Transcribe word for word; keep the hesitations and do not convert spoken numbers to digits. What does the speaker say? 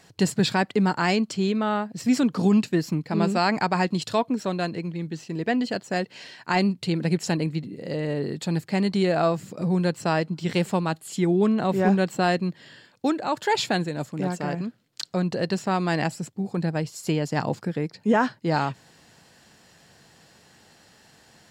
Das beschreibt immer ein Thema, es ist wie so ein Grundwissen, kann man mhm. sagen, aber halt nicht trocken, sondern irgendwie ein bisschen lebendig erzählt. Ein Thema, da gibt es dann irgendwie äh, John F. Kennedy auf hundert Seiten, die Reformation auf ja. hundert Seiten und auch Trash-Fernsehen auf hundert ja, Seiten. Und äh, das war mein erstes Buch und da war ich sehr, sehr aufgeregt. Ja? Ja.